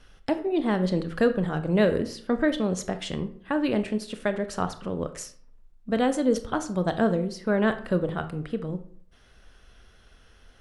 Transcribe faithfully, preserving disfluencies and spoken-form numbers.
Every inhabitant of Copenhagen knows, from personal inspection, how the entrance to Frederiks Hospital looks. But as it is possible that others, who are not Copenhagen people,